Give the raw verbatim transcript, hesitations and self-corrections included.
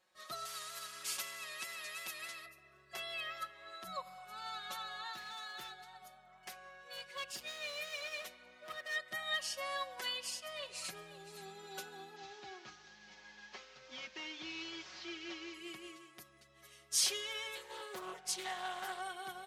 情无价。